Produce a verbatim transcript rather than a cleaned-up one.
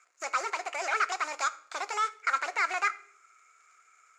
என் பையன் படிப்புக்கு loan apply பண்ணிருக்கேன், கிடைக்கல. அவன் படிப்பு அவ்வளவுதான்.